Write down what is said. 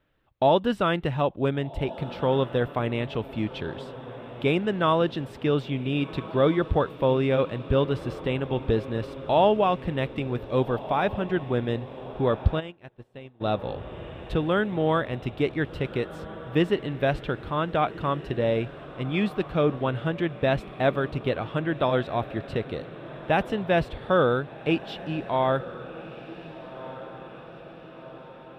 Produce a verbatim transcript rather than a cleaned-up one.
all designed to help women take control of their financial futures. Gain the knowledge and skills you need to grow your portfolio and build a sustainable business, all while connecting with over five hundred women who are playing at the same level. To learn more and to get your tickets, visit investor con dot com today and use the code one hundred best ever to get one hundred dollars off your ticket. That's InvestHer, H E R